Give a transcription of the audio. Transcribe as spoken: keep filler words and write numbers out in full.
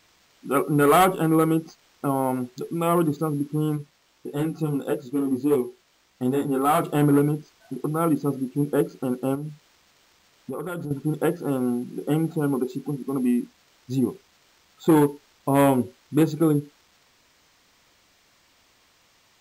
The, in the large n limit, um, the ordinary distance between the n term and x is going to be zero. And then in the large m limit, the ordinary distance between x and m, the ordinary distance between x and the m term of the sequence is going to be zero. So um, basically,